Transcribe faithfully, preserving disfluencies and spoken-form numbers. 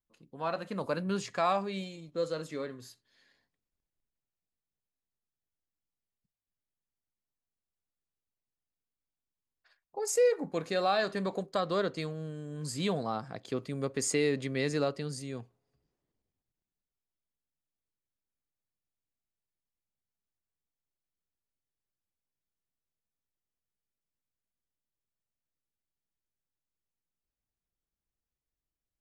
Uma hora daqui não, quarenta minutos de carro e duas horas de ônibus. Consigo, porque lá eu tenho meu computador, eu tenho um Xeon lá. Aqui eu tenho meu P C de mesa e lá eu tenho um Xeon.